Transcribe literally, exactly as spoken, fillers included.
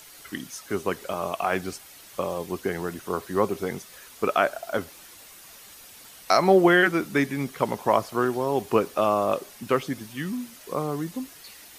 tweets because like uh, I just uh, was getting ready for a few other things, but I I've, I'm aware that they didn't come across very well. But uh, Darcy, did you uh, read them?